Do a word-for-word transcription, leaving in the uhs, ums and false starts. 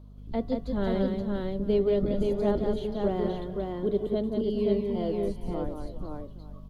At the time, they were an established brand with a twenty-year head start.